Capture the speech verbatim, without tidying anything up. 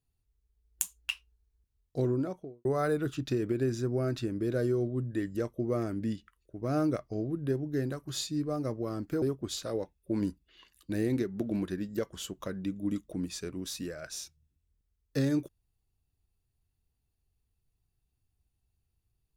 Olunaku olwaleero kiteeberezebwa nti embeera y'obudde ejja kuba mbi kubanga obudde bugenda kusiiba nga bwa mpewo ku ssaawa kkumi naye ng'ebbugumu terijja kusukka diguli kkumi Celsius. Enku